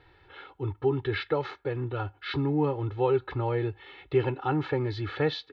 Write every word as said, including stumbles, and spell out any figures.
und bunte Stoffbänder, Schnur und Wollknäuel, deren Anfänge sie fest